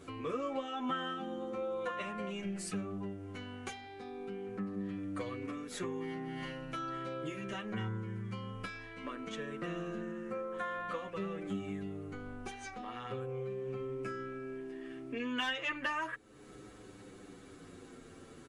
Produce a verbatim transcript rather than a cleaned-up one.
Mưa hoa mau em nhìn xuống, còn mưa xuống như tháng năm. Màn trời đất có bao nhiêu mà hận, nay em đã